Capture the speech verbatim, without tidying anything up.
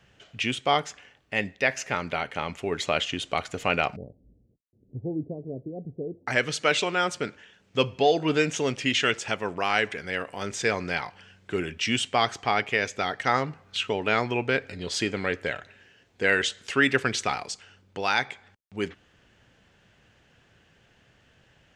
Juicebox, and Dexcom.com forward slash Juicebox to find out more. Before we talk about the episode, I have a special announcement. The Bold with Insulin t-shirts have arrived and they are on sale now. Go to juicebox podcast dot com, scroll down a little bit, and you'll see them right there. There's three different styles. Black with